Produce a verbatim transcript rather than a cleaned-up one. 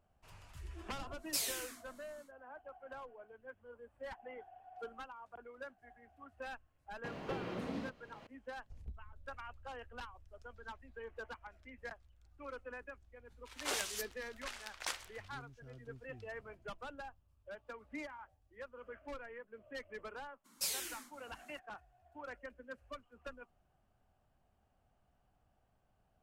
مرحبا بك زميل. الهدف الاول للنجم الساحلي في الملعب الاولمبي في سوسه، الانتصار لسلطان بن عزيزه بعد سبع دقائق لعب. سلطان بن عزيزه يفتتحها نتيجه. صوره الهدف كانت ركنيه من الجهه اليمنى لحارس النادي الافريقي ايمن جبله. توزيع يضرب الكره يبلم ساكني بالراس، ترجع كره الحقيقه كره كانت الناس كل تستنى